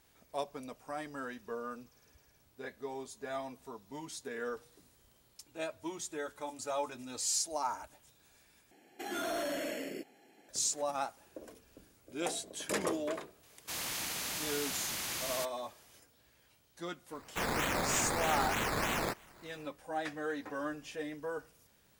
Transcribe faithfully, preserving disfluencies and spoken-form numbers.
up in the primary burn that goes down for boost air. That boost air comes out in this slot. Slot. This tool is uh, good for keeping the slot in the primary burn chamber.